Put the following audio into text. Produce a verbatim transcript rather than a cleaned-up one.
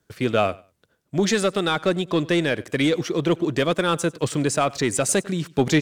Fielda. Může za to nákladní kontejner, který je už od roku devatenáct set osmdesát tři zaseklý v pobřeží